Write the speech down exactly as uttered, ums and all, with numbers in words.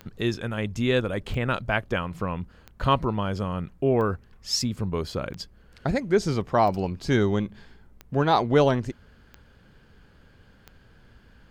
is an idea that I cannot back down from, compromise on, or see from both sides. I think this is a problem, too, when we're not willing to